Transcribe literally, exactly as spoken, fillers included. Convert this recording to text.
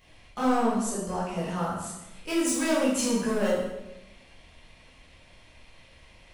"Oh," said Blockhead Hans, "it is really too good.